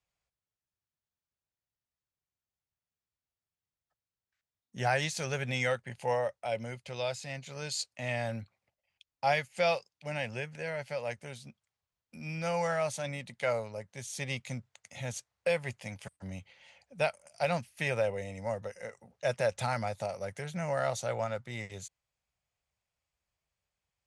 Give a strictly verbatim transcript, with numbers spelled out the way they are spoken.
Yeah, I used to live in New York before I moved to Los Angeles, and I felt when I lived there, I felt like there's n nowhere else I need to go, like, this city can has everything for me. That I don't feel that way anymore, but, uh, at that time, I thought, like, "There's nowhere else I wanna be is"